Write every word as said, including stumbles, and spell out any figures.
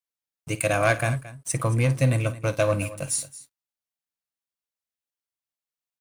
de Caravaca se convierten en los protagonistas.